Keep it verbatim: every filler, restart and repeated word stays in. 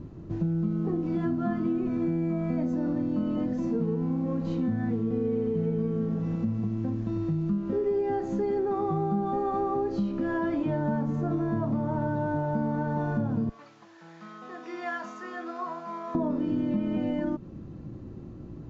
где болезных случаев для сыночка ясного, для сыновей.